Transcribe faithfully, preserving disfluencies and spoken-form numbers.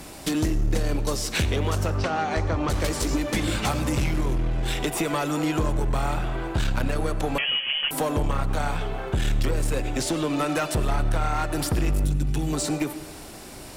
Delete them, cause in Matacha I can make I see we pili. I'm the hero. It's a maluni logo bar. I never put my follow my car. Dress it, it's all nanda to laka. Them straight to the boom and give